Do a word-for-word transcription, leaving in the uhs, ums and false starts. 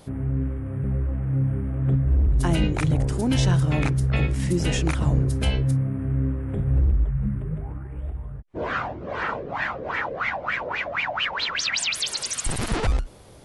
Ein elektronischer Raum im physischen Raum.